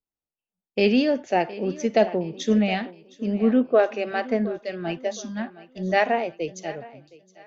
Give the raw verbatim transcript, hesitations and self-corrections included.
Heriotzak utzitako hutsunea, ingurukoak ematen duten maitasuna, indarra eta itxaropena.